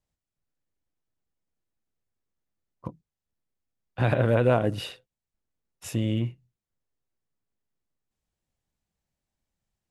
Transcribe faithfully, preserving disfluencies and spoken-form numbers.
É verdade. Sim.